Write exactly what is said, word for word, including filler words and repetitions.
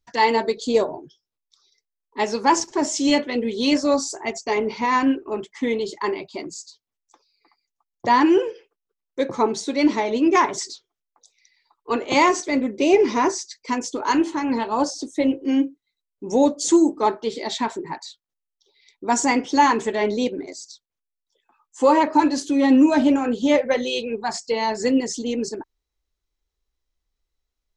deiner Bekehrung. Also was passiert, wenn du Jesus als deinen Herrn und König anerkennst? Dann bekommst du den Heiligen Geist. Und erst wenn du den hast, kannst du anfangen herauszufinden, wozu Gott dich erschaffen hat, was sein Plan für dein Leben ist. Vorher konntest du ja nur hin und her überlegen, was der Sinn des Lebens im